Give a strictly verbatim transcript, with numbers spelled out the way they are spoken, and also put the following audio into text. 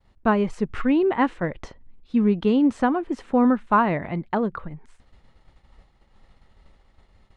By a supreme effort, he regained some of his former fire and eloquence.